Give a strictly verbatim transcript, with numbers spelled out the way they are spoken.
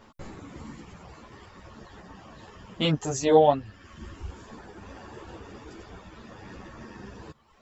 интензион